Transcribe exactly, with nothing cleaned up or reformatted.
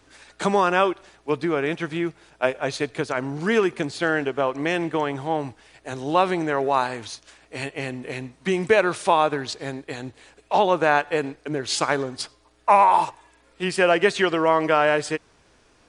Come on out, we'll do an interview. I, I said, because I'm really concerned about men going home and loving their wives and, and, and being better fathers and, and all of that. And, and there's silence. Ah, oh, he said, I guess you're the wrong guy. I said,